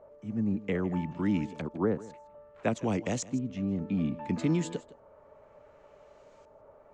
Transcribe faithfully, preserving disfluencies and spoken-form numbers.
even the air we breathe at risk. That's why S D G and E continues to